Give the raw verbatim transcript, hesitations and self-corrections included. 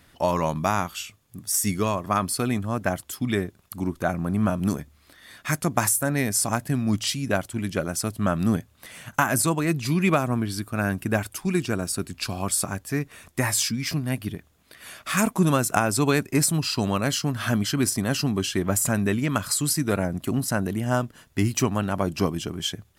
آرام بخش، سیگار و امثال اینها در طول گروه درمانی ممنوعه. حتی بستن ساعت مچی در طول جلسات ممنوعه. اعضا باید جوری برنامه‌ریزی کنن که در طول جلسات چهار ساعته دستشوییشون نگیره. هر کدوم از اعضا باید اسم و شمارهشون همیشه به سینه‌شون باشه و صندلی مخصوصی دارن که اون صندلی هم به هیچ عنوان نباید جابجا بشه.